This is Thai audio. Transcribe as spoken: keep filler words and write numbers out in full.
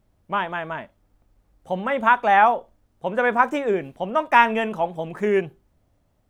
ไม่ไม่ไม่ผมไม่พักแล้วผมจะไปพักที่อื่นผมต้องการเงินของผมคืน